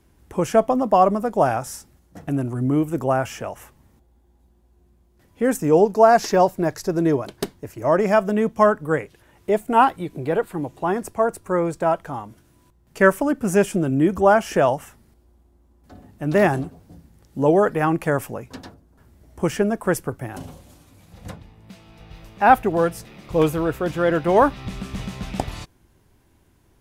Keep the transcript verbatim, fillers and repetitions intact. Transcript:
Push up on the bottom of the glass and then remove the glass shelf. Here's the old glass shelf next to the new one. If you already have the new part, great. If not, you can get it from appliance parts pros dot com. Carefully position the new glass shelf and then lower it down carefully. Push in the crisper pan. Afterwards, close the refrigerator door